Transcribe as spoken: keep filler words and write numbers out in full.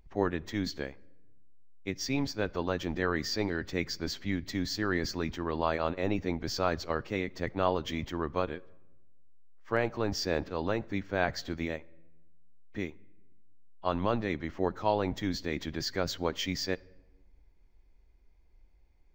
ported Tuesday. It seems that the legendary singer takes this feud too seriously to rely on anything besides archaic technology to rebut it. Franklin sent a lengthy fax to the A P on Monday before calling Tuesday to discuss what she said.